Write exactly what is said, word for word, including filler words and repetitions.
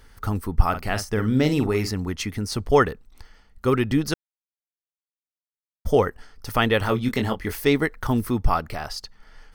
Kung Fu Podcast, there are many ways in which you can support it. Go to Dudes Support to find out how you can help your favorite Kung Fu podcast.